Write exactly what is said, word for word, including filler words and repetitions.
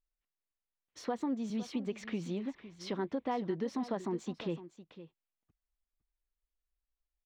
soixante-dix-huit suites exclusives, sur un total de deux cent soixante-six clés.